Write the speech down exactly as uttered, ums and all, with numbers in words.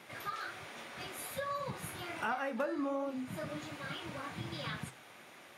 Mom, I'm so scared. Ang eyeball mo. So would you mind walking me out?